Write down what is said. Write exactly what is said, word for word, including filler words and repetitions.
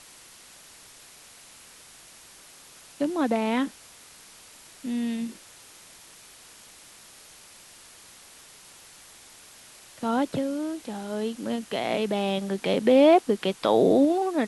Đúng rồi bà. Ừ, có chứ, trời ơi, kệ bàn, rồi kệ bếp, rồi kệ tủ, rồi